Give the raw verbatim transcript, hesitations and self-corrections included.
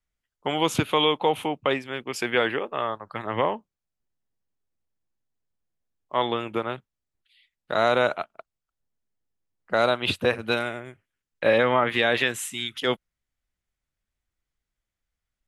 Como você falou, qual foi o país mesmo que você viajou na- no carnaval? Holanda, né? Cara, cara, Amsterdã é uma viagem assim que eu